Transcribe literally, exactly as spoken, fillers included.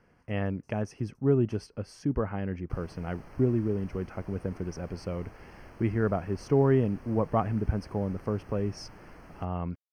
And guys, he's really just a super high energy person. I really, really enjoyed talking with him for this episode. We hear about his story and what brought him to Pensacola in the first place. Um,